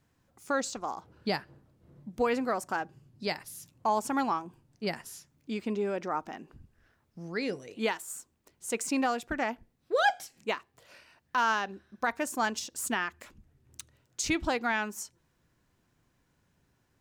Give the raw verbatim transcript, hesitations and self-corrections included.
First of all. Yeah. Boys and Girls Club. Yes. All summer long. Yes. You can do a drop-in. Really? Yes. sixteen dollars per day. What? Yeah. Um, breakfast, lunch, snack. Two playgrounds.